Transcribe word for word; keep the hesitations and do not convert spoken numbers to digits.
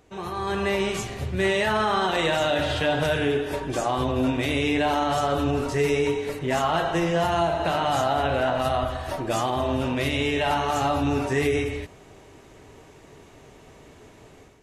मैं आया शहर गाँव मेरा मुझे याद आता रहा, गाँव मेरा मुझे